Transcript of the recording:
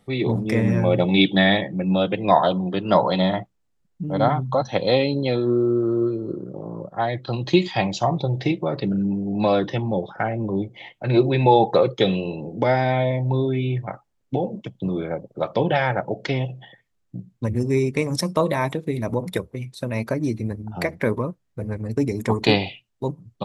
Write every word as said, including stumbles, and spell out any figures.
Ví dụ Ok. như mình mời đồng nghiệp nè, mình mời bên ngoại, mình bên nội nè, rồi đó Ừ. có thể như ai thân thiết, hàng xóm thân thiết quá thì mình mời thêm một hai người. Anh nghĩ quy mô cỡ chừng ba mươi hoặc bốn chục người là, là tối đa là ok. Mình cứ ghi cái ngân sách tối đa trước khi là bốn chục đi, sau này có gì thì mình Ờ, cắt trừ bớt, mình mình, mình cứ dự trù ok. trước bốn.